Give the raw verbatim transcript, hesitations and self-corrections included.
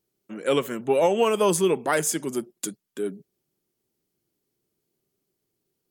I mean, elephant, but on one of those little bicycles, the, the, the